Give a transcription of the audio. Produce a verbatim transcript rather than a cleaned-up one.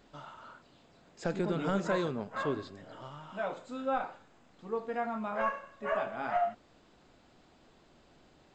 先ほどの反作用の、そうですね。だから普通はプロペラが曲がってたら